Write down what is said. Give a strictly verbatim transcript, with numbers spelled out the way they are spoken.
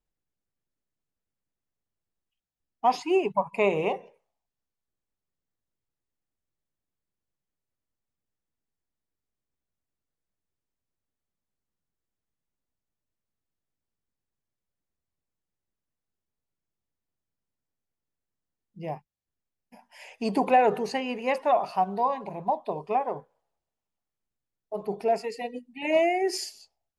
Ah, sí, ¿por qué? Ya. Y tú, claro, tú seguirías trabajando en remoto, claro, con tus clases en inglés.